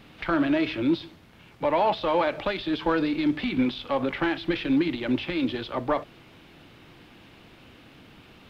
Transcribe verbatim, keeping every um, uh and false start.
terminations, but also at places where the impedance of the transmission medium changes abruptly.